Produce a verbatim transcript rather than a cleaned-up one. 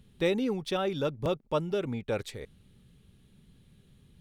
તેની ઊંચાઈ લગભગ પંદર મીટર છે.